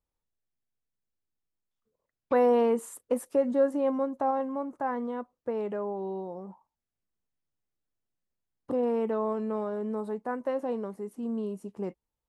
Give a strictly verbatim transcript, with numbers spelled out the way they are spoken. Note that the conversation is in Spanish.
Pues es que yo sí he montado en montaña, pero, pero no, no soy tan tesa y no sé si mi bicicleta